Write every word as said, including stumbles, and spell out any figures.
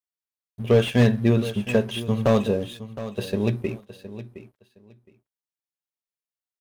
Droši vien divdesmit četru stundu audzējs. Tas ir lipīgi.